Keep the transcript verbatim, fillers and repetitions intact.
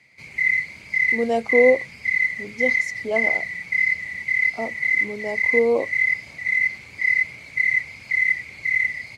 Monaco, je vais vous dire ce qu'il y a. Hop, Monaco.